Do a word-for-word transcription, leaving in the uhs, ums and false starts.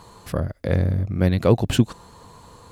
uh, ben ik ook op zoek